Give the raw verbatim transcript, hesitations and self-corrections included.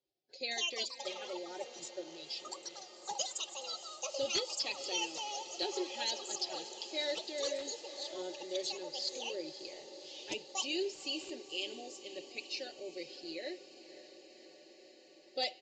characters, they have a lot of information. So this text, I know, doesn't have a ton of characters, um, and there's no story here. I do see some animals in the picture over here, but